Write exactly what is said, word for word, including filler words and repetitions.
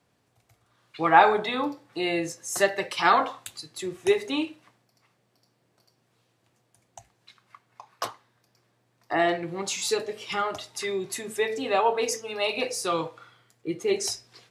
What I would do is set the count to two fifty. And once you set the count to two fifty, that will basically make it so it takes